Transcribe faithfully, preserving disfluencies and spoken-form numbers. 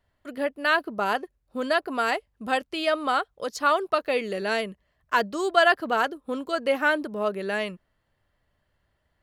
दुर्घटनाक बाद हुनक माय भरतियम्मा ओछाओनि पकड़ि लेलनि आ दू बरख बाद हुनको देहान्त भऽ गेलनि।